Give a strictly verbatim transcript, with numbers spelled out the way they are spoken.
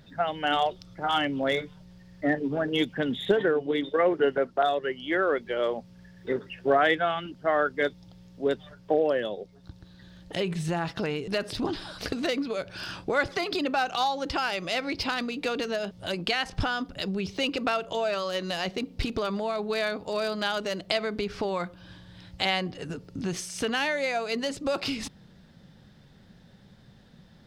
come out timely. And when you consider we wrote it about a year ago, it's right on target with oil. Exactly. That's one of the things we're, we're thinking about all the time. Every time we go to the uh, gas pump, we think about oil. And I think people are more aware of oil now than ever before. And the, the scenario in this book is